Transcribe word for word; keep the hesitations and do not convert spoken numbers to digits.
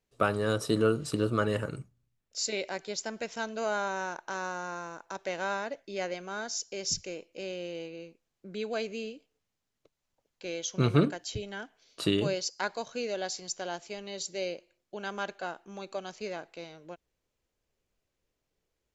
España sí los, sí los manejan. Sí, aquí está empezando a, a- a pegar y además es que eh, B Y D, que es una Ujú, marca china, sí, pues ha cogido las instalaciones de una marca muy conocida que, bueno,